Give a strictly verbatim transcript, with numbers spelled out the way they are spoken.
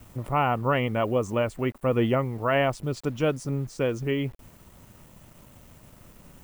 Fine rain that was last week for the young grass, Mister Judson, says he.